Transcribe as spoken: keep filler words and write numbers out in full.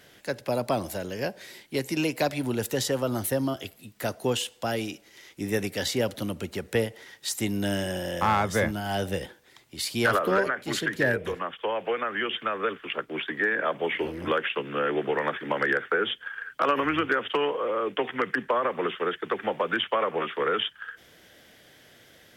κάτι παραπάνω θα έλεγα, γιατί λέει κάποιοι βουλευτές έβαλαν θέμα, κακώς πάει η διαδικασία από τον ΟΠΕΚΕΠΕ στην ΑΑΔΕ. Ισχύει Καλά, αυτό δεν και ακούστηκε έντονα αυτό. Από ένα-δύο συναδέλφους ακούστηκε, από όσο mm. τουλάχιστον εγώ μπορώ να θυμάμαι για χθες. Αλλά νομίζω ότι αυτό ε, το έχουμε πει πάρα πολλές φορές και το έχουμε απαντήσει πάρα πολλές φορές.